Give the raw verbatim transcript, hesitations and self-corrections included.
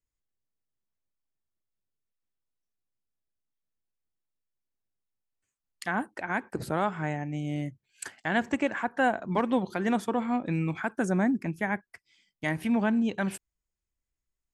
عك عك بصراحة يعني. يعني أنا أفتكر حتى برضو خلينا صراحة إنه حتى زمان كان في عك. يعني في مغني أنا مش